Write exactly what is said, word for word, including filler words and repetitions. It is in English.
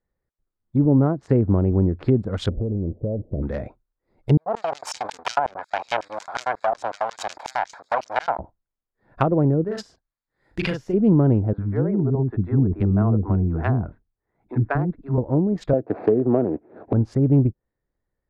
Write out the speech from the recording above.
You will not save money when your kids are supporting themselves someday. And you won't even save time if I hand you one hundred thousand dollars in cash right now. How do I know this? Because saving money has very little to do with the amount of money you have. In fact, you will only start to save money when saving becomes